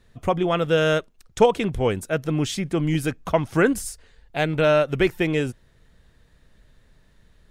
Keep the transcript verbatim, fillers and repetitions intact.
Probably one of the talking points at the Mushito Music Conference. And uh, the big thing is